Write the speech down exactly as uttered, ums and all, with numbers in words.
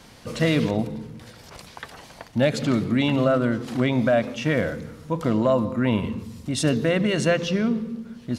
A table next to a green leather wingback chair. Booker loved green. He said, "Baby, is that you?"